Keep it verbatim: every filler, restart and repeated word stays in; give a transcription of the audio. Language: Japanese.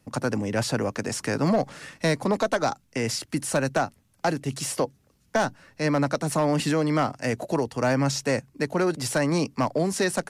方でもいらっしゃるわけですけれども、えー、この方が、えー、執筆されたあるテキストが、えー、まあ中田さんを非常にまあ、えー、心を捉えまして、でこれを実際にまあ音声作